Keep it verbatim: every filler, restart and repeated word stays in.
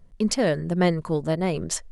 In turn, the men called their names,